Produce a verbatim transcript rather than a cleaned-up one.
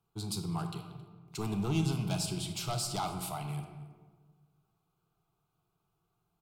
goes into the market. Join the millions of investors who trust Yahoo Finance.